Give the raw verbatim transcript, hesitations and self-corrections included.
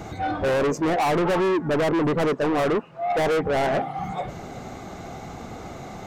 और इसमें आड़ू का भी बाजार में दिखा देता हूँ, आड़ू क्या रेट रहा है।